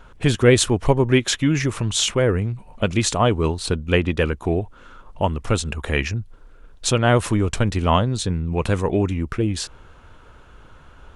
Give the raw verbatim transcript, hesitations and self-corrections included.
"His Grace will probably excuse you from swearing, at least I will," said Lady Delacour, "on the present occasion. So now for your twenty lines, in whatever order you please."